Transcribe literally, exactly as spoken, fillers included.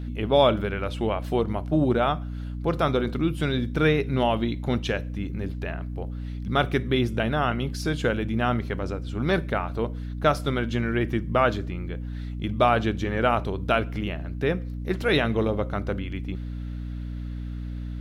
evolvere la sua forma pura, portando all'introduzione di tre nuovi concetti nel tempo: il market-based dynamics, cioè le dinamiche basate sul mercato, customer generated budgeting, il budget generato dal cliente, e il triangle of accountability.